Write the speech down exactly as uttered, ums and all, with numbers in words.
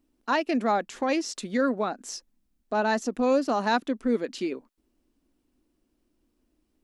I can draw twice to your once, but I suppose I'll have to prove it to you.